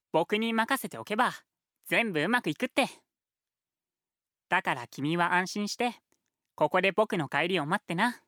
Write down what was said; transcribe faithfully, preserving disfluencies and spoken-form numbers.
僕に任せておけば全部うまくいくって。だから君は安心してここで僕の帰りを待ってな。